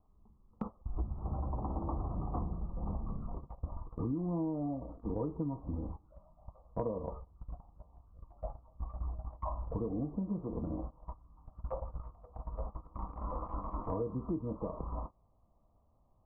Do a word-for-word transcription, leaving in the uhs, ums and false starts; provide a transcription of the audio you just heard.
お湯が沸いてますね。あらら。これ温泉ですよね。あれ、びっくりしました。